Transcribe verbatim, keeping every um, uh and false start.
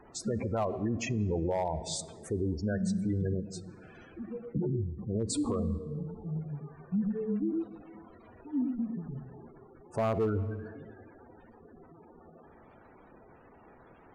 Let's think about reaching the lost for these next few minutes. Let's pray. Father,